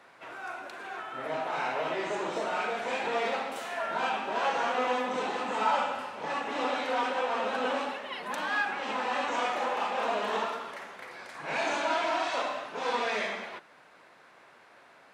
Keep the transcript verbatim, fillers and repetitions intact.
วันนี้สนุกสนานกันเช่นเคยครับท่านพระอาจารย์นรงค์สุขสาวท่านผู้บริหารจังหวัดนนท์ที่มาแล้วชาวจังหวัดนนท์แม้ชนะแล้วโดย